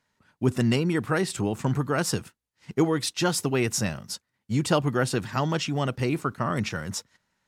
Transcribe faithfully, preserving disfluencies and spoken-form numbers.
with the Name Your Price tool from Progressive. It works just the way it sounds. You tell Progressive how much you want to pay for car insurance,